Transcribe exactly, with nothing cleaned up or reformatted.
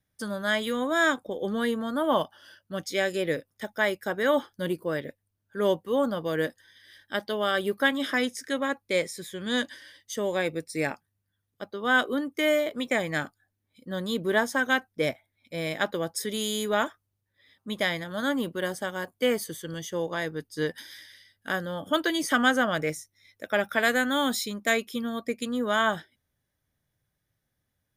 その内容は、こう重いものを持ち上げる、高い壁を乗り越える、ロープを登る、あとは床に這いつくばって進む障害物や、あとは運転みたいなのにぶら下がって、えー、あとは釣り輪みたいなものにぶら下がって進む障害物、あの本当に様々です。だから体の身体機能的には